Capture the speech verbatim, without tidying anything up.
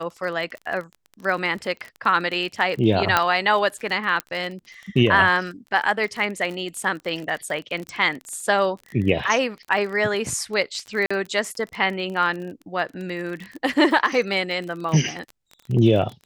for like a romantic comedy type, yeah. you know, I know what's going to happen. Yeah. Um, but other times I need something that's like intense. So yes. I, I really switch through just depending on what mood I'm in in the moment. Yeah.